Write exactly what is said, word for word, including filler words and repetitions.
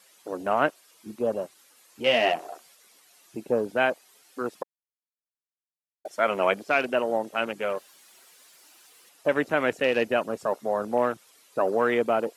or not. You gotta, yeah, because that response, I don't know, I decided that a long time ago. Every time I say it, I doubt myself more and more. Don't worry about it.